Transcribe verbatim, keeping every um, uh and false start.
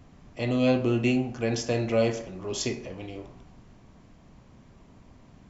N O L Building Grandstand Drive and Rosyth Avenue